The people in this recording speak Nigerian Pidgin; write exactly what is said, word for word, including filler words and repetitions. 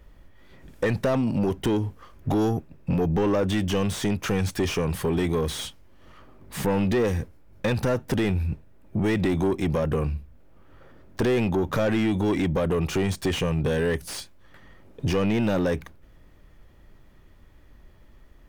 enter motor go Mobolaji Johnson train station for Lagos. From there, enter train wey dey go Ibadan. Train go carry you go Ibadan train station direct. Journey na like